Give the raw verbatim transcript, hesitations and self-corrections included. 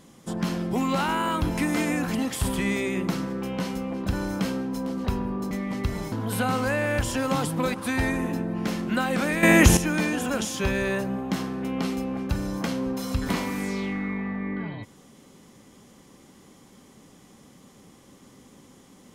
уламки їхніх стін. Залишилось пройти найвищу із вершин.